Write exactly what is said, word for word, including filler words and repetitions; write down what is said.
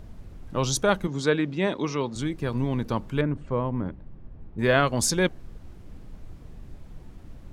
Alors j'espère que vous allez bien aujourd'hui car nous on est en pleine forme. Hier on célèbre